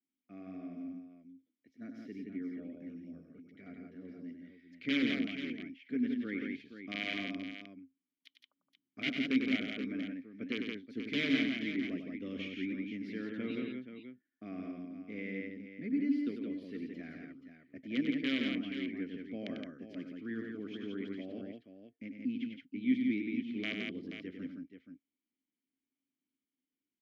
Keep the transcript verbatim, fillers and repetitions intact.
Um, it's not City Beer Hall anymore. What the God, what the hell's the name? It's Caroline Street. Goodness gracious. Um, I have to think about it for a minute. But there's so Caroline Street is like the street in Saratoga. Um, and maybe it is still called City Tavern. At the end of Caroline Street, there's a bar that's like three or four stories tall, and each it used to be each level was a different different.